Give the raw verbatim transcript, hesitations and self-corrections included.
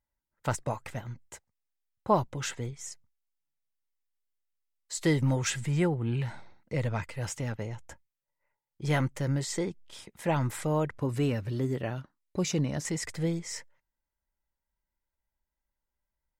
fast bakvänt, på apors vis. Styvmors viol är det vackraste jag vet. Jämte musik framförd på vevlira på kinesiskt vis.